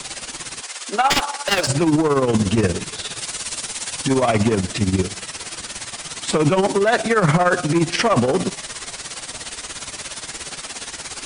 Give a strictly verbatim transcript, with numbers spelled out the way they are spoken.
Not as the world gives, do I give to you. So don't let your heart be troubled,